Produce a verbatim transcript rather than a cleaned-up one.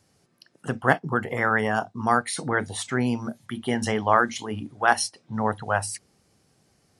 The Brentwood area marks where the stream begins a largely west-northwest.